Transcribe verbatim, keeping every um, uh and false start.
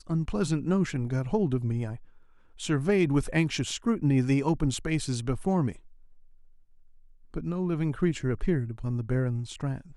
unpleasant notion got hold of me. I surveyed with anxious scrutiny the open spaces before me, but no living creature appeared upon the barren strand.